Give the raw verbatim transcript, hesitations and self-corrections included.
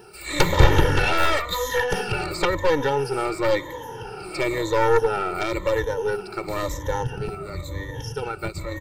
I started playing drums when I was like ten years old. Uh, I had a buddy that lived a couple houses down from me, who actually is still my best friend.